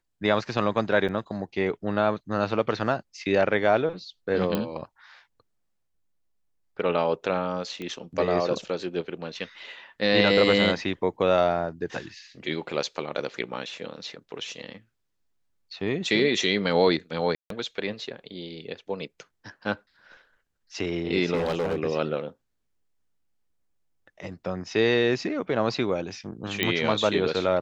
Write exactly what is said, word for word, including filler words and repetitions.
digamos que son lo contrario, ¿no? Como que una, una sola persona sí da regalos, Ujú. pero Pero la otra sí son de eso. palabras, frases de afirmación. Y la otra persona Eh, sí poco da detalles. yo digo que las palabras de afirmación, cien por ciento. Sí, sí. Sí, sí, me voy, me voy. Tengo experiencia y es bonito. Sí, Y sí, lo valoro, claro que lo sí. valoro. Entonces, sí, opinamos igual, es, es Sí, mucho más así valioso, es. la